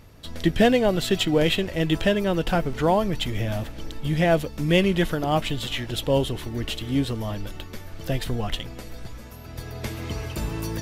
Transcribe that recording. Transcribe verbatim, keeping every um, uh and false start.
Depending on the situation and depending on the type of drawing that you have, you have many different options at your disposal for which to use alignment. Thanks for watching.